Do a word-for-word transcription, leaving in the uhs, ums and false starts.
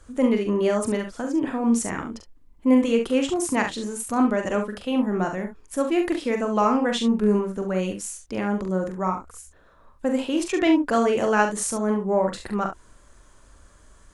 The knitting needles made a pleasant home sound, and in the occasional snatches of slumber that overcame her mother, Sylvia could hear the long rushing boom of the waves down below the rocks, or the Haysterbank gully allowed the sullen roar to come up.